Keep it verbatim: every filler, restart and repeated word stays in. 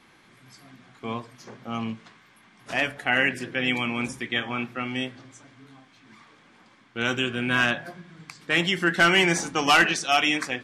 Cool. Um, I have cards if anyone wants to get one from me. But other than that, thank you for coming. This is the largest audience I've